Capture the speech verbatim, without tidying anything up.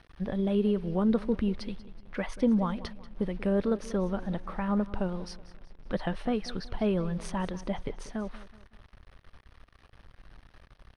and a lady of wonderful beauty, dressed in white, with a girdle of silver and a crown of pearls, but her face was pale and sad as death itself.